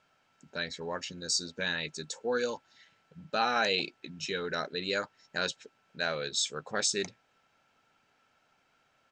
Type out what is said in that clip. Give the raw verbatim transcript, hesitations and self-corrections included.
Thanks for watching. This has been a tutorial by Joe dot video. That was that was requested.